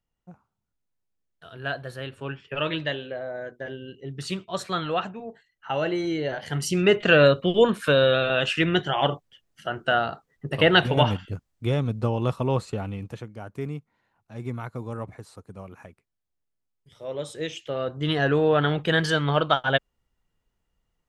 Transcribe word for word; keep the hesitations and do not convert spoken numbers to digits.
لا ده زي الفل يا راجل، ده ال ده ال- البسين اصلا لوحده حوالي خمسين متر طول في عشرين متر عرض. فانت انت طب كأنك في جامد بحر. ده، جامد ده والله. خلاص يعني انت شجعتني، اجي معاك اجرب حصة كده ولا حاجة. خلاص قشطة، اديني الو، انا ممكن انزل النهارده على